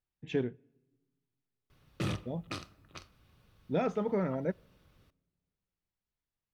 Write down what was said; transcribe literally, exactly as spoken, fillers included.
تشيري. صح؟ لا اصل ممكن انا